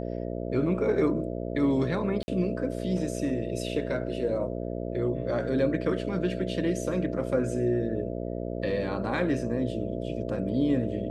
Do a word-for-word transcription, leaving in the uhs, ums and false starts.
Eu nunca, eu, eu realmente nunca fiz esse, esse check-up geral. Eu, eu lembro que a última vez que eu tirei sangue para fazer é, análise, né, de, de vitamina, de,